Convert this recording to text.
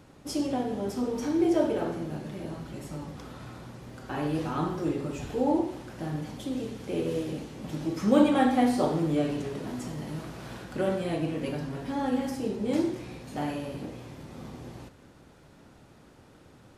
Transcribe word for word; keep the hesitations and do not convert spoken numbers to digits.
코칭이라는 건 서로 상대적이라고 생각을 해요. 그래서 아이의 마음도 읽어주고, 그 다음에 사춘기 때 누구 부모님한테 할 수 없는 이야기들도 많잖아요. 그런 이야기를 내가 정말 편하게 할 수 있는 나의